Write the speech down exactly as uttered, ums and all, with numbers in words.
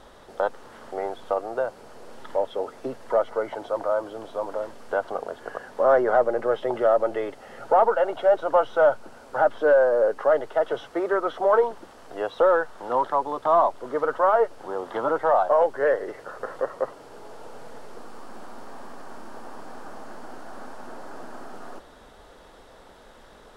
That means sudden death. Also heat prostration sometimes in the summertime? Definitely, Skipper. Well, you have an interesting job indeed. Robert, any chance of us uh, perhaps uh, trying to catch a speeder this morning? Yes, sir. No trouble at all. We'll give it a try? We'll give it a try. Okay.